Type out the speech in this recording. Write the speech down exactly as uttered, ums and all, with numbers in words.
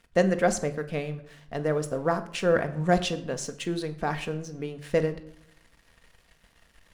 Then the dressmaker came, and there was the rapture and wretchedness of choosing fashions and being fitted.